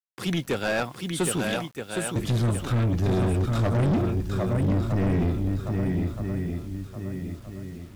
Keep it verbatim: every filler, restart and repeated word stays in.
Prix littéraire, prix littéraire, se souvient, se souvient. J'étais en train de travailler, travailler,